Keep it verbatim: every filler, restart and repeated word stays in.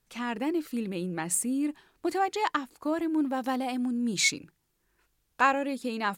کردن فیلم این مسیر متوجه افکارمون و ولعمون میشیم. قراره که این افکار